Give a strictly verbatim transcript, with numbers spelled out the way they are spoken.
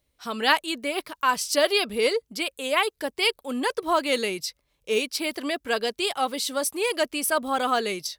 हमरा ई देखि आश्चर्य भेल जे एआई कतेक उन्नत भऽ गेल अछि। एहि क्षेत्रमे प्रगति अविश्वसनीय गतिसँ भऽ रहल अछि।